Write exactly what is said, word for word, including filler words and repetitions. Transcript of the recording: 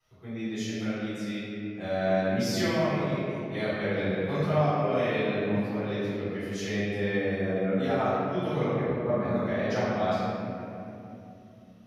Quindi decentralizzi, ehm, le missioni e vabbè prendi il controllo e il moto elettrico più efficiente a livello di auto, tutto quello che vuoi. Va bene, okay, è già un passo.